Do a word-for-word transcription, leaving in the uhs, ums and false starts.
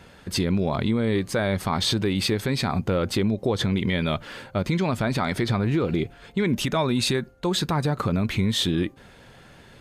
节目啊，因为在法师的一些分享的节目过程里面呢，呃，听众的反响也非常的热烈，因为你提到了一些都是大家可能平时